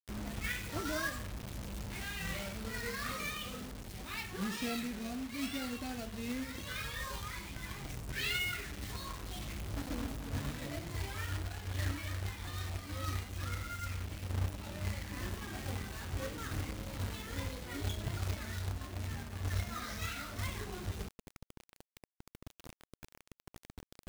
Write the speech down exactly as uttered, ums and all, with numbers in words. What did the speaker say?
Xem đi con, đi theo người ta làm gì?